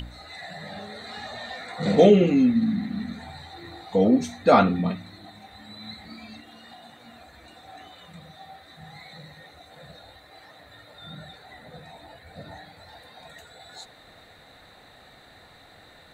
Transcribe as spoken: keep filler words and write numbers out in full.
Boom! Goes Dynamite.